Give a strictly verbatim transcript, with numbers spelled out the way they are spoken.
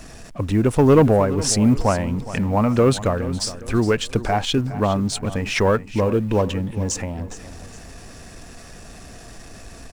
A beautiful little boy was seen playing in one of those gardens through which the passage runs with a short, loaded bludgeon in his hand.